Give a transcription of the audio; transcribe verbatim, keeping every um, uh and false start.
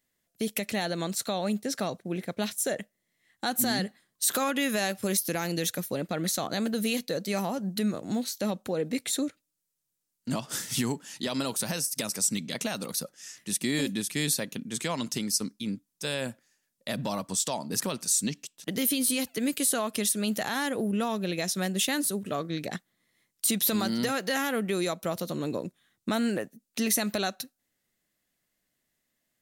vilka kläder man ska och inte ska ha på olika platser. Att så här, mm. ska du iväg på restaurang där du ska få en parmesan, ja, men då vet du att jaha, du måste ha på dig byxor. Ja, jo. Ja, men också helst ganska snygga kläder också. Du ska ju, mm. du ska ju säkert, du ska ha någonting som inte är bara på stan. Det ska vara lite snyggt. Det finns ju jättemycket saker som inte är olagliga som ändå känns olagliga. Typ som mm. att, det, det här har du och jag pratat om någon gång. Man, till exempel att